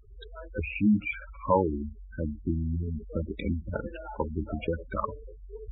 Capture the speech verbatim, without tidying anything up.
A huge hole had been made by the impact of the projectile.